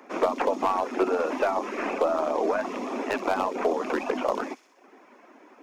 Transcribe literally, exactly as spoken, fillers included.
About twelve miles to the south uh, west, inbound for three six Aubrey.